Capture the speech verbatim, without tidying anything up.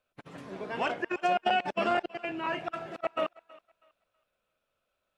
నాయకత్వం